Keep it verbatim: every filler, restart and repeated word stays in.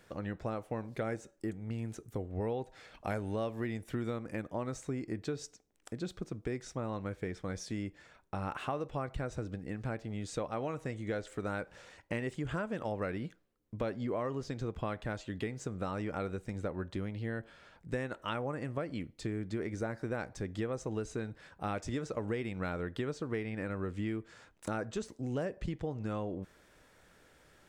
on your platform, guys, it means the world. I love reading through them, and honestly, it just it just puts a big smile on my face when I see uh, how the podcast has been impacting you. So I want to thank you guys for that. And if you haven't already, but you are listening to the podcast, you're getting some value out of the things that we're doing here, then I want to invite you to do exactly that, to give us a listen, uh, to give us a rating rather, give us a rating and a review. Uh, just let people know